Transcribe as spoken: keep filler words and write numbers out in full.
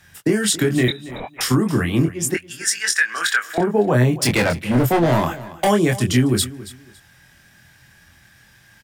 There's good news. TruGreen is the easiest and most affordable way to get a beautiful lawn. All you have to do is